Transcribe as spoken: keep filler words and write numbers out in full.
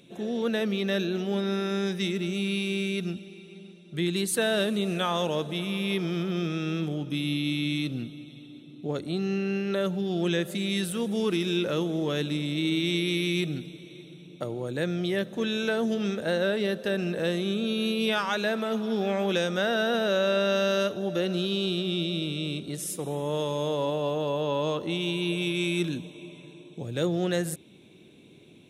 يكون من المنذرين بلسان عربي مبين وإنه لفي زبر الأولين أولم يكن لهم آية أن يعلمه علماء بني إسرائيل ولو نزل